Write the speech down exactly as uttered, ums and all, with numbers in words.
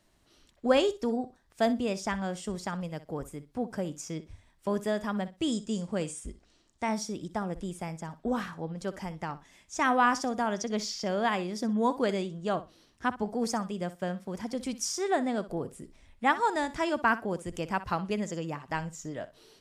唯独分别善恶树上面的果子不可以吃，否则他们必定会死。但是一到了第三章，哇，我们就看到夏娃受到了这个蛇啊，也就是魔鬼的引诱，他不顾上帝的吩咐，他就去吃了那个果子。然后呢，他又把果子给他旁边的这个亚当吃了。